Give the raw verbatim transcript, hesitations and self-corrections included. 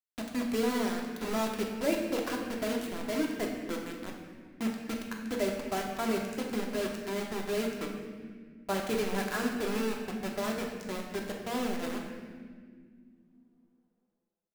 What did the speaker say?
But we learn to market racial activation of any sex program and to be activated by families sitting at those racial races by giving her ample means to provide herself with the following.